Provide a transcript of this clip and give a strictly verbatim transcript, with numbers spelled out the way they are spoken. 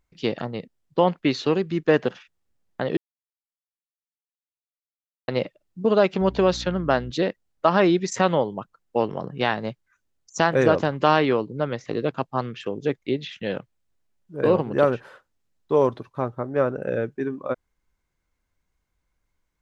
ki hani don't be sorry be better. Hani hani buradaki motivasyonun bence daha iyi bir sen olmak olmalı. Yani sen Eyvallah. zaten daha iyi olduğunda mesele de kapanmış olacak diye düşünüyorum. Doğru Eyvallah. Yani mudur? doğrudur kankam. Yani e, benim